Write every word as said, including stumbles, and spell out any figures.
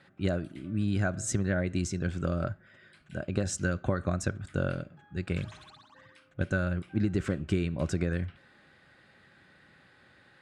yeah, we have similarities in terms of the, the I guess the core concept of the the game, but a really different game altogether.